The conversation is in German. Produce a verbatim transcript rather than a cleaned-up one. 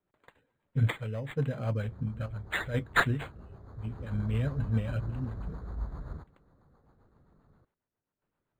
Im Verlaufe der Arbeiten daran zeigt sich, wie er mehr und mehr erblindet wird.